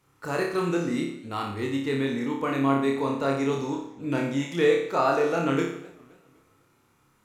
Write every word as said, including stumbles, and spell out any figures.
ಕಾರ್ಯಕ್ರಮ್ದಲ್ಲಿ ನಾನ್ ವೇದಿಕೆ ಮೇಲ್ ನಿರೂಪಣೆ ಮಾಡ್ಬೇಕು ಅಂತಾಗಿರೋದು ನಂಗೀಗ್ಲೇ ಕಾಲೆಲ್ಲ ನಡುಗ್